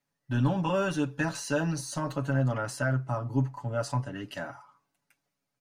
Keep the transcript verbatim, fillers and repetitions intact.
De nombreuses personnes s'entretenaient dans la salle par groupes conversant à l'écart.